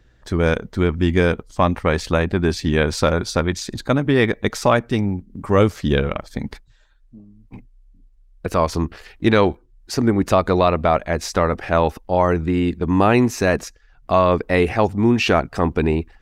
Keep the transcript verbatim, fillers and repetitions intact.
to a to a bigger fundraise later this year. So so it's it's going to be an exciting growth year, I think. That's awesome. You know, something we talk a lot about at Startup Health are the the mindsets of a health moonshot company